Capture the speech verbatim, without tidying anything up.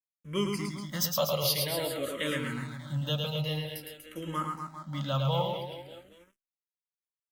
Bookly es patrocinado por Element, Independent, Puma, Billabong